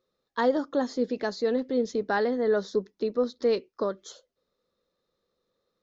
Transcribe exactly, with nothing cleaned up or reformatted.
Hay dos clasificaciones principales de los subtipos de Koch.